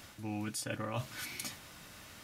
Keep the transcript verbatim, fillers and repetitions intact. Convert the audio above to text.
et cetera.